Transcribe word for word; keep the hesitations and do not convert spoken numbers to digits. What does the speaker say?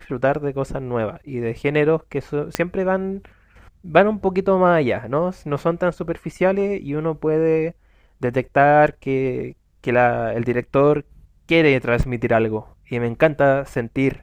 disfrutar de cosas nuevas y de géneros que so- siempre van, van un poquito más allá, ¿no? No son tan superficiales y uno puede detectar que, que la- el director quiere transmitir algo. Y me encanta sentir